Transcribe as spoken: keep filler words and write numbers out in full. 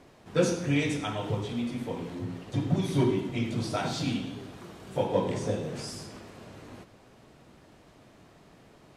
This creates an opportunity for you to put Zobi into sashimi for Gobe sellers.